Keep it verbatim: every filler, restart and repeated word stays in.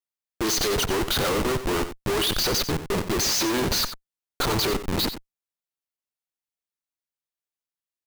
This stage works, however, were more successful in his serious concert music.